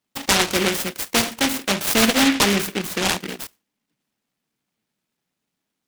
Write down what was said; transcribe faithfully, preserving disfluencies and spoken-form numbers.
para que los expertos observen a los usuarios.